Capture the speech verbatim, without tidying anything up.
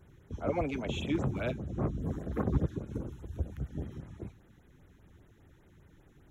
I don't want to get my shoes wet.